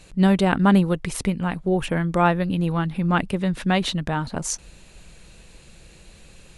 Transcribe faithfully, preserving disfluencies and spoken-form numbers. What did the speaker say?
No doubt money would be spent like water in bribing anyone who might give information about us.